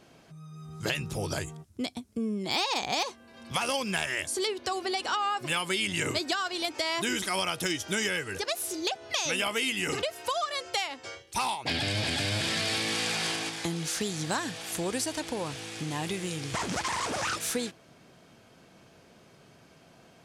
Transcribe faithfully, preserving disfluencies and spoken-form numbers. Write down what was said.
Vänd på dig. Nej. Nej. Vadå nej? Sluta Ove, lägg av. Men jag vill ju. Men jag vill inte. Du ska vara tyst, nu gör vi det. Ja men släpp mig. Men jag vill ju. Men du får inte. Fan. En skiva får du sätta på när du vill. Skiv